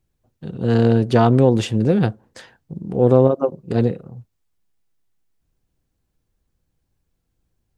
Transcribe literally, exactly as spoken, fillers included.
Ee, cami oldu şimdi değil mi? Oralarda yani